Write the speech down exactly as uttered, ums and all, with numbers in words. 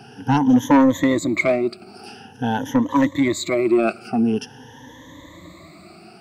Department of Foreign Affairs and Trade, uh, from I P Australia, from the